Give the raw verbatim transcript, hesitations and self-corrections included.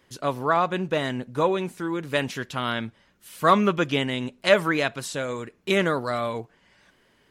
of Rob and Ben going through Adventure Time from the beginning, every episode in a row.